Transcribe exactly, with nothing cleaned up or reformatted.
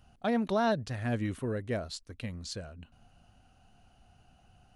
"I am glad to have you for a guest," the king said.